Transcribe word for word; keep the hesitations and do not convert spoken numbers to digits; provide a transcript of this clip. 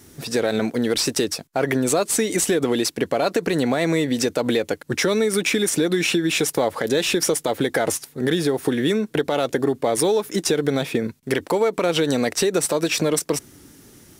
в Федеральном университете. Организацией исследовались препараты, принимаемые в виде таблеток. Ученые изучили следующие вещества, входящие в состав лекарств: гризиофульвин, препараты группы азолов и тербинофин. Грибковое поражение ногтей достаточно распространено.